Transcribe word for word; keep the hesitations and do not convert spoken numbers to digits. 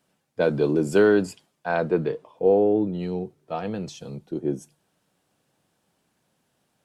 that the lizards added a whole new dimension to his